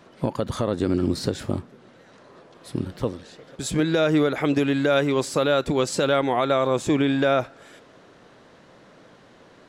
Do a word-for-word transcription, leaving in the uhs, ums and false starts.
وقد خرج من المستشفى. بسم الله، تفضل. بسم الله والحمد لله والصلاة والسلام على رسول الله.